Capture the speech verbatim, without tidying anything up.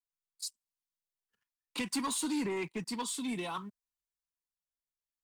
Che ti posso dire che ti posso dire, a